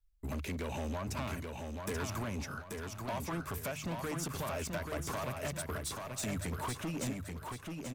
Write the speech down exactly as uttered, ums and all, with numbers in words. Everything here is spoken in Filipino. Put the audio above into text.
One can go home on time. Go home on There's time. Grainger. There's Grainger. Offering professional grade supplies backed by product experts, so you can quickly and you can quickly